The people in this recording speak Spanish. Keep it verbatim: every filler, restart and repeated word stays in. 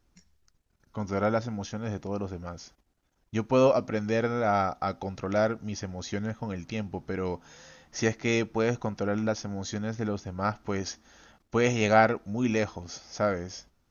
Controlar las emociones de todos los demás. Yo puedo aprender a, a controlar mis emociones con el tiempo, pero si es que puedes controlar las emociones de los demás, pues puedes llegar muy lejos, ¿sabes?